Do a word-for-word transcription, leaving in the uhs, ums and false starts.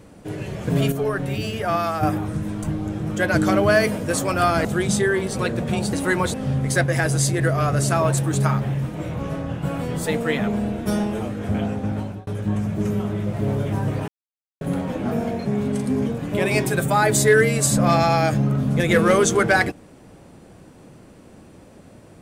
The P four D uh, Dreadnought Cutaway. This one, uh, three series, like the piece. It's very much, except it has the cedar, uh, the solid spruce top. Same preamp. Getting into the five series, uh, gonna get rosewood back.